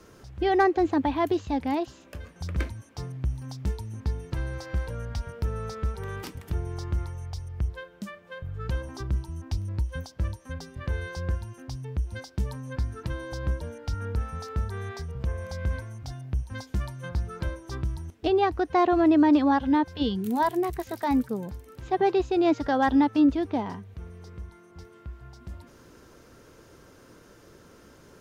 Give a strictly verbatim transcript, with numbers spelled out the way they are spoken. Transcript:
Yuk nonton sampai habis ya guys. Ini aku taruh mani-mani warna pink, warna kesukaanku. Siapa di sini yang suka warna pink juga?